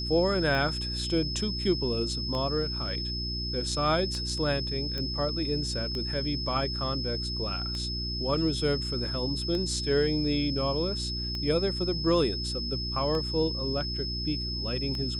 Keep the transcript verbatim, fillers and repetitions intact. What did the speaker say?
Fore and aft stood two cupolas of moderate height, their sides slanting and partly inset with heavy biconvex glass, one reserved for the helmsman steering the Nautilus, the other for the brilliance of the powerful electric beacon lighting his